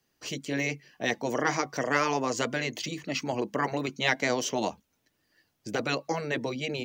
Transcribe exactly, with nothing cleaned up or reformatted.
chytili a jako vraha králova zabili dřív, než mohl promluvit nějakého slova. Zda byl on nebo jiný